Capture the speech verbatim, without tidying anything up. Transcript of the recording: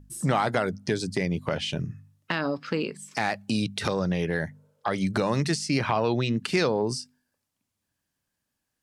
No, I got it. There's a Danny question. Oh, please. At E Tullinator. Are you going to see Halloween Kills?